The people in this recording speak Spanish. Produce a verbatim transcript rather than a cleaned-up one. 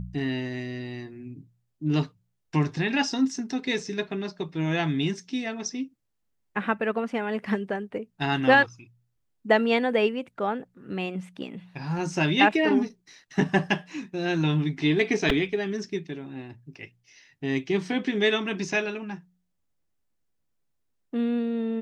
Eh, los, por tres razones siento que sí los conozco, pero era Minsky, algo así. Ajá, pero ¿cómo se llama el cantante? Ah, no, Con no sé. Damiano David con Måneskin. Ah, sabía que era. Azul. Ah, lo increíble que sabía que era Minsky, pero. ah, ok. Eh, ¿quién fue el primer hombre en pisar la luna? Mm,